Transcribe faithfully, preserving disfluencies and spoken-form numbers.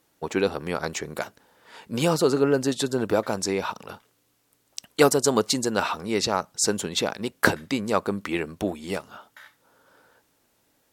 我觉得很没有安全感。你要是有这个认知，就真的不要干这一行了。要在这么竞争的行业下生存下来，你肯定要跟别人不一样啊。